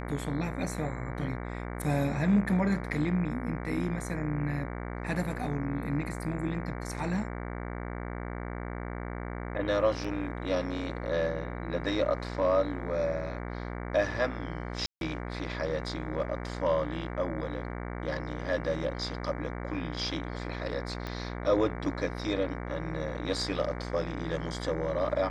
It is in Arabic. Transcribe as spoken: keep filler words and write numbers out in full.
توصل لها في اسرع طريق. فهل ممكن برضه تكلمني انت ايه مثلا هدفك او النكست موف اللي انت بتسعى لها؟ أنا رجل يعني آه، لدي أطفال، وأهم شيء في حياتي هو أطفالي أولا. يعني هذا يأتي قبل كل شيء في حياتي. أود كثيرا أن يصل أطفالي إلى مستوى رائع